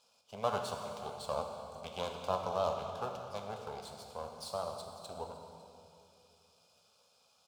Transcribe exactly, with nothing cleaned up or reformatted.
He muttered something to himself and began to talk aloud in curt, angry phrases throughout the silence with the two women.